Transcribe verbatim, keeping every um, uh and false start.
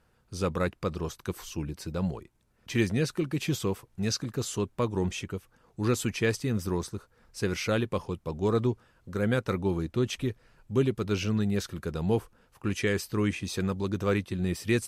забрать подростков с улицы домой. Через несколько часов несколько сот погромщиков уже с участием взрослых совершали поход по городу, громя торговые точки, были подожжены несколько домов, включая строящиеся на благотворительные средства